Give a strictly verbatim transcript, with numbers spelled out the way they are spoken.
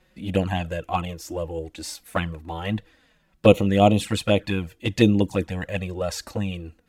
you don't have that audience level just frame of mind. But from the audience perspective, it didn't look like they were any less clean